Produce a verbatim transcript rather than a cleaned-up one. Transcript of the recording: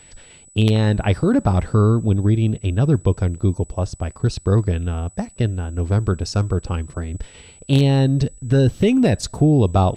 And I heard about her when reading another book on Google Plus by Chris Brogan uh, back in uh, November, December timeframe. And the thing that's cool about